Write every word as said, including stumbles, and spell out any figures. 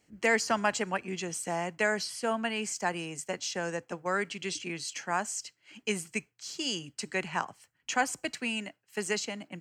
There's so much in what you just said. There are so many studies that show that the word you just used, trust, is the key to good health. Trust between physician and